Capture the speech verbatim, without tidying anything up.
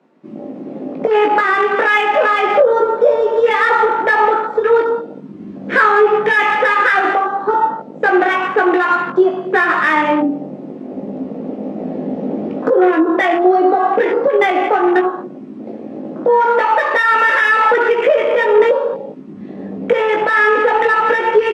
គេបានប្រែក្លាយខ្លួនជាយាឧត្តមស្រួចហើយកើតសាហាវបំផុតសម្រាប់សម្លាប់ជាតិសាសឯងគ្រាន់តែមួយមកព្រឹកភ្នែកប៉ុណ្ណោះពួកតុក្កតាមហាពុជ្ជឃាតទាំងនេះគេបានសម្លាប់ប្រជា